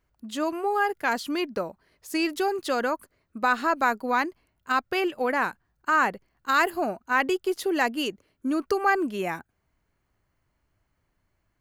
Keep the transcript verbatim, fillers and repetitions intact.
ᱡᱚᱢᱢᱩ ᱟᱨ ᱠᱟᱥᱢᱤᱨ ᱫᱚ ᱥᱤᱨᱡᱚᱱ ᱪᱚᱨᱚᱠ, ᱵᱟᱦᱟ ᱵᱟᱜᱽᱣᱟᱱ, ᱟᱯᱮᱞ ᱚᱲᱟᱜ ᱟᱨ ᱟᱨᱦᱚᱸ ᱟᱹᱰᱤ ᱠᱤᱪᱷᱩ ᱞᱟᱹᱜᱤᱫ ᱧᱩᱛᱩᱢᱟᱱ ᱜᱮᱭᱟ ᱾